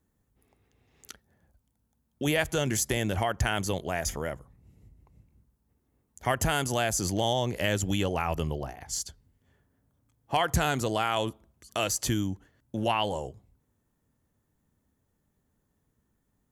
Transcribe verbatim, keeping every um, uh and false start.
We have to understand that hard times don't last forever. Hard times last as long as we allow them to last. Hard times allow us to wallow